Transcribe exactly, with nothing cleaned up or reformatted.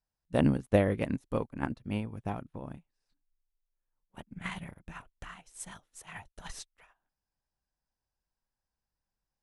Then was there again spoken unto me without voice, What matter about thyself, Zarathustra?